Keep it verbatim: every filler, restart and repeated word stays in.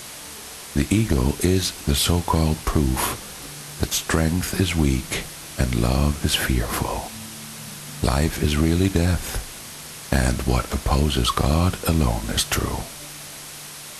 The ego is the so-called proof that strength is weak and love is fearful. Life is really death, and what opposes God alone is true.